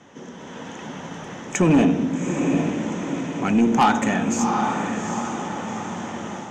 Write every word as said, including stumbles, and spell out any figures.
Tune in, my new podcast.